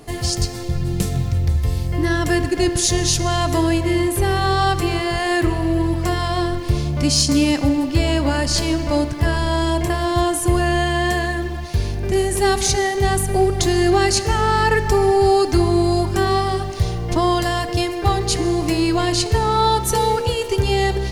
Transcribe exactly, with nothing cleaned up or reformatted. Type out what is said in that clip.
Nawet gdy przyszła wojny zawierucha, Tyś nie ugięła się pod kata złem. Ty zawsze nas uczyłaś hartu ducha, Polakiem bądź mówiłaś nocą i dniem.